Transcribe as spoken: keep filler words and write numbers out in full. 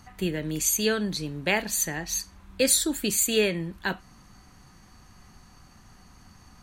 d'emissions inverses és suficient a